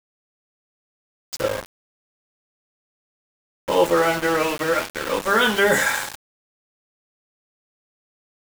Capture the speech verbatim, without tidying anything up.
So, over, under, over, under, over, under.